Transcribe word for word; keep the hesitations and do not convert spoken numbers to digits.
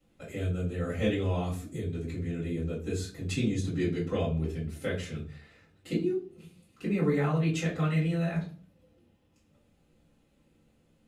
and then they are heading off into the community, and that this continues to be a big problem with infection. Can you give me a reality check on any of that?